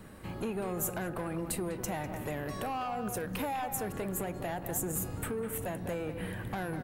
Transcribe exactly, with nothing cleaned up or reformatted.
Eagles are going to attack their dogs or cats or things like that. This is proof that they are